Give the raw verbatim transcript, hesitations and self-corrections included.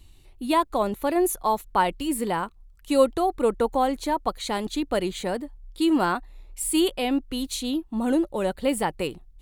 या conference of पार्टीजला Kyoto प्रोटोकॉलच्या पक्षांची परिषद किंवा सी एम पी ची म्हणून ओळखले जाते.